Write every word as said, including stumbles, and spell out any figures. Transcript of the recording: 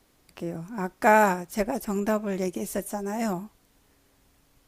볼게요. 아까 제가 정답을 얘기했었잖아요.